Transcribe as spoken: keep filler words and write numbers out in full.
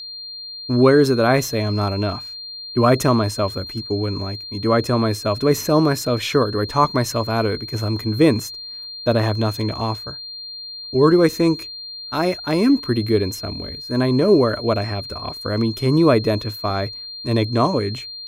Where is it that I say I'm not enough? Do I tell myself that people wouldn't like me? Do I tell myself, do I sell myself short? Do I talk myself out of it because I'm convinced that I have nothing to offer? Or do I think I, I am pretty good in some ways and I know where what I have to offer? I mean, can you identify and acknowledge